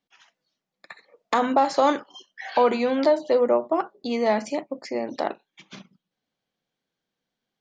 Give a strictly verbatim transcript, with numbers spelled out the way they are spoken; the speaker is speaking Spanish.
Ambas son oriundas de Europa y de Asia occidental.